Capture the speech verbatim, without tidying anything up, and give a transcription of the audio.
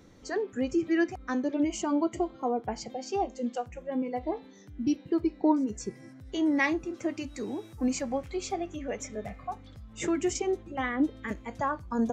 একজন ব্রিটিশ বিরোধী আন্দোলনের সংগঠক হওয়ার পাশাপাশি একজন চট্টগ্রাম এলাকার বিপ্লবী কর্মী ছিলেন। In nineteen thirty-two, উনিশশো বত্রিশ সালে কি হয়েছিল দেখো, Surya Sen planned an attack on the